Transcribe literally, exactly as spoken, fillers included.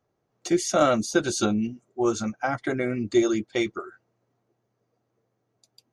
"Tucson Citizen" was an afternoon daily paper.